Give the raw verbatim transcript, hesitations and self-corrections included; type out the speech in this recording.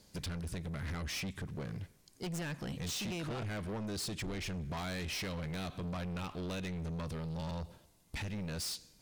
the time to think about how she could win. Exactly. And she, she could up. have won this situation by showing up and by not letting the mother-in-law pettiness